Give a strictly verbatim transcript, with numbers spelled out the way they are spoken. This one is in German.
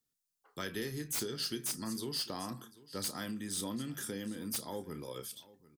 Bei der Hitze schwitzt man so stark, dass einem die Sonnencreme ins Auge läuft.